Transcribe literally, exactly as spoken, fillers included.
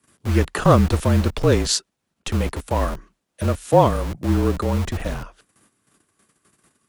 We had come to find a place to make a farm, and a farm we were going to have.